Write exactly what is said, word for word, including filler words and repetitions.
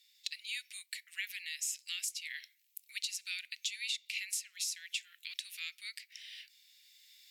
a new book, Ravenous, last year, which is about a Jewish cancer researcher, Otto Warburg,